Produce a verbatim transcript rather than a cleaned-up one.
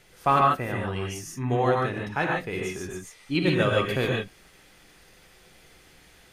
font families more than typefaces, even though they could